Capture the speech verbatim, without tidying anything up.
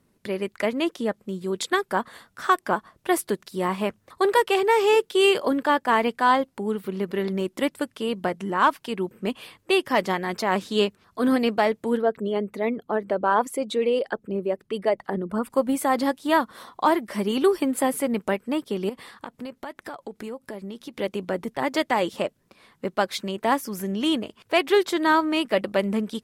प्रेरित करने की अपनी योजना का खाका प्रस्तुत किया है। उनका कहना है कि उनका कार्यकाल पूर्व लिबरल नेतृत्व के बदलाव के रूप में देखा जाना चाहिए। उन्होंने बलपूर्वक नियंत्रण और दबाव से जुड़े अपने व्यक्तिगत अनुभव को भी साझा किया और घरेलू हिंसा से निपटने के लिए अपने पद का उपयोग करने की प्रतिबद्धता जताई है। विपक्ष नेता सुजन ली ने फेडरल चुनाव में गठबंधन की